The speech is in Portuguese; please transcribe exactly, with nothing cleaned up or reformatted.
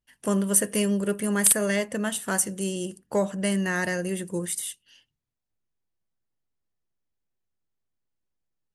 Quando você tem um grupinho mais seleto, é mais fácil de coordenar ali os gostos.